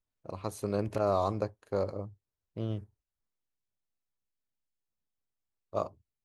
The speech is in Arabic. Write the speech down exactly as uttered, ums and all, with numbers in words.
انا حاسس ان انت عندك. امم. اه.